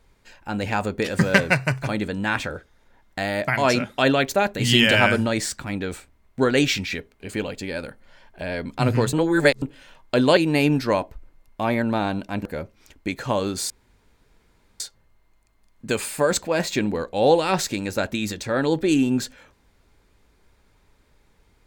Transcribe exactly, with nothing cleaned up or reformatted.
and they have a bit of a kind of a natter. Uh, I, I liked that. They seem yeah. to have a nice kind of relationship, if you like, together. Um, and mm-hmm. of course, no, we're I like name drop Iron Man and because the first question we're all asking is that these eternal beings